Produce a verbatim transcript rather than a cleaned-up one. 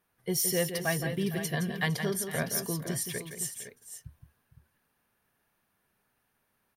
is served by the Beaverton and Hillsboro School Districts.